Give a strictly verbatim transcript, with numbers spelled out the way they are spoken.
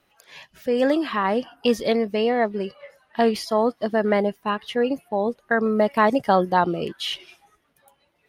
Failing high is invariably a result of a manufacturing fault or mechanical damage.